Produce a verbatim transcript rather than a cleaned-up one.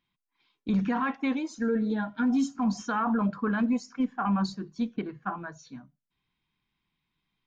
Il caractérise le lien indispensable entre l'industrie pharmaceutique et les pharmaciens.